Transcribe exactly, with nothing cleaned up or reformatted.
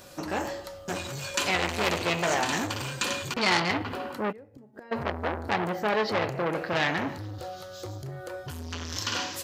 നമുക്ക് ഇളക്കി എടുക്കേണ്ടതാണ്. ഞാൻ ഒരു മുക്കാൽ കപ്പ് പഞ്ചസാര ചേർത്ത് കൊടുക്കുകയാണ്.